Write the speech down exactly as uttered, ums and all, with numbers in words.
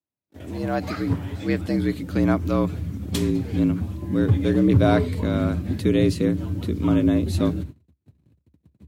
You know, I think we we have things we could clean up though. We, you know, we're they're gonna be back uh, in two days here, to Monday night. So.